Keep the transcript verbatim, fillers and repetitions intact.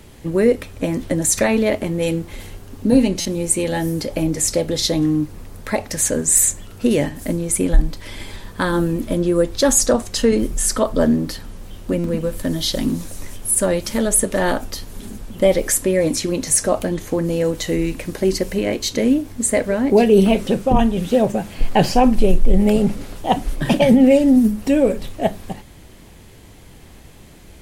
work and in Australia, and then moving to New Zealand and establishing practices here in New Zealand. Um, and you were just off to Scotland when we were finishing. So tell us about that experience. You went to Scotland for Neil to complete a PhD, is that right? Well, he had to find himself a, a subject and then and then do it.